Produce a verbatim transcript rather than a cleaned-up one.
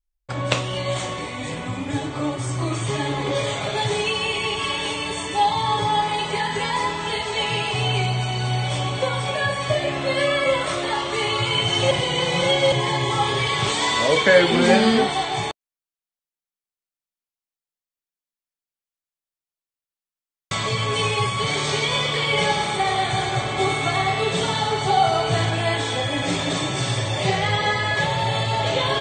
Okay, man.